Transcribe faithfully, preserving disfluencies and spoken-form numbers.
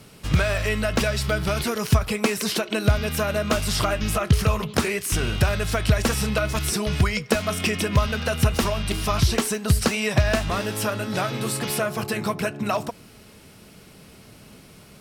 Mehr Inhalt gleich bei Wörter, du fucking Esel. Statt ne lange Zeit einmal zu schreiben, sagt Flow, du Brezel. Deine Vergleiche sind einfach zu weak. Der maskierte Mann nimmt als sein Front die Faschingsindustrie, hä? Meine Zeilen lang, du skippst einfach den kompletten Laufbau.